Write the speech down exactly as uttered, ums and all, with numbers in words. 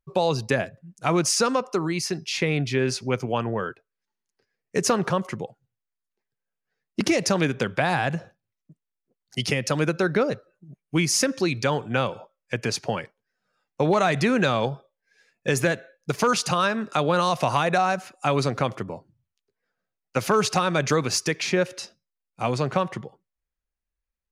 football is dead. I would sum up the recent changes with one word. It's uncomfortable. You can't tell me that they're bad. You can't tell me that they're good. We simply don't know at this point. But what I do know is that the first time I went off a high dive, I was uncomfortable. The first time I drove a stick shift, I was uncomfortable.